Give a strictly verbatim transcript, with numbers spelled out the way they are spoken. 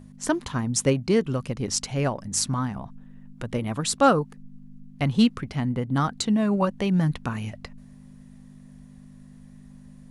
Sometimes they did look at his tail and smile, but they never spoke, and he pretended not to know what they meant by it.